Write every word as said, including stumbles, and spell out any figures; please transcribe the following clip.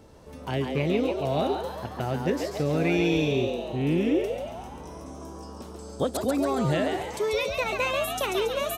I'll tell you all about the story. Hmm? What's going on here? Tulip Dada is telling us